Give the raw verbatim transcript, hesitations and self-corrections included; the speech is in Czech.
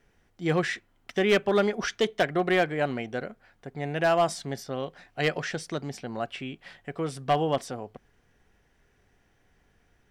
jehož, který je podle mě už teď tak dobrý jak Jan Majder, tak mě nedává smysl, a je o šest let, myslím, mladší, jako zbavovat se ho.